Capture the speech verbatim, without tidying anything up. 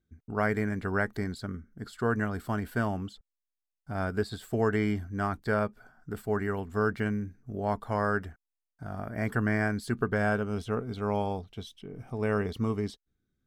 writing and directing some extraordinarily funny films. Uh, This is forty, Knocked Up, The forty-Year-Old Virgin, Walk Hard, uh, Anchorman, Superbad. Those are, those are all just uh, hilarious movies.